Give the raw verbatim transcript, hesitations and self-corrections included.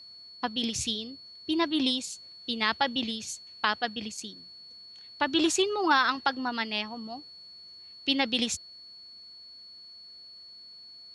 Pabilisin, pinabilis, pinapabilis, papabilisin. Pabilisin mo nga ang pagmamaneho mo. Pinabilis